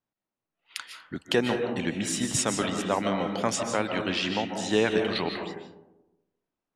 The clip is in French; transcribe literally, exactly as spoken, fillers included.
Le canon et le missile symbolisent l'armement principal du régiment d'hier et d'aujourd'hui.